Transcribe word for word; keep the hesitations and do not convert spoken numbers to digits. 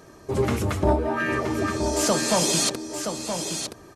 So funky, so funky.